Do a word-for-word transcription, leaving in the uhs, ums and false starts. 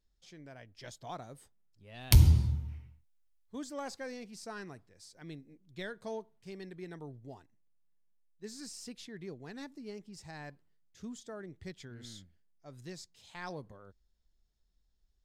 question that I just thought of. Yes. Who's the last guy the Yankees signed like this? I mean, Garrett Cole came in to be a number one. This is a six-year deal. When have the Yankees had two starting pitchers mm. of this caliber?